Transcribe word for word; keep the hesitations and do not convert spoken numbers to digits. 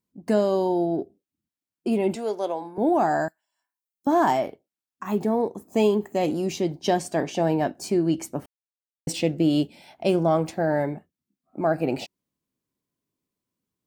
go, you know, do a little more, but I don't think that you should just start showing up two weeks before. This should be a long-term marketing strategy.